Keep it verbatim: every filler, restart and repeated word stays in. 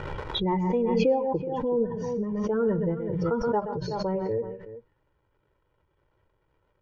La ceinture pour Thomas SmackDown avec un transfert de Swagger.